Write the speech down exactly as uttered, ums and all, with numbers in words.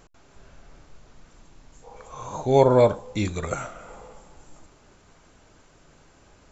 хоррор игры